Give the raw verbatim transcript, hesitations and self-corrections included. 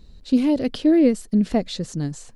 She had a curious infectiousness.